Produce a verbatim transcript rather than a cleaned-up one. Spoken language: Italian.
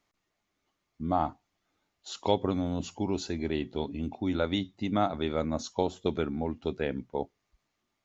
Ma scoprono un oscuro segreto in cui la vittima aveva nascosto per molto tempo.